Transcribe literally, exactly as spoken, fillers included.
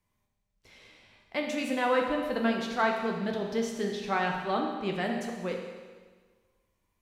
Entries are now open for the Manx Tri Club Middle Distance Triathlon. The event, which